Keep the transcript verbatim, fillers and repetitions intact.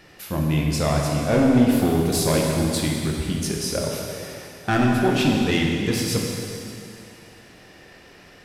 from the anxiety, only for the cycle to repeat itself. And unfortunately, this is a